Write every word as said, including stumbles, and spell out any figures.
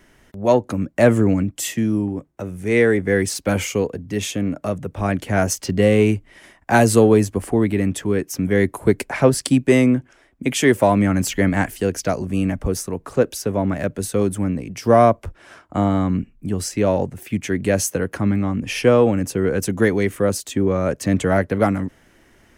Welcome everyone to a very, very special edition of the podcast today. As always, before we get into it, some very quick housekeeping. Make sure you follow me on Instagram at felix dot levine. I post little clips of all my episodes when they drop. Um, you'll see all the future guests that are coming on the show, and it's a it's a great way for us to uh, to interact. I've gotten a